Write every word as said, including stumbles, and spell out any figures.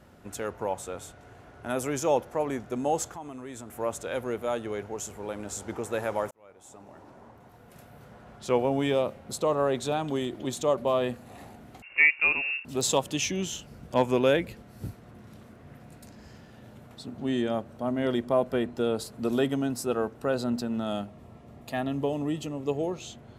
entire process. And as a result, probably the most common reason for us to ever evaluate horses for lameness is because they have arthritis somewhere. So when we uh, start our exam, we, we start by the soft tissues of the leg. So we uh, primarily palpate the, the ligaments that are present in the cannon bone region of the horse.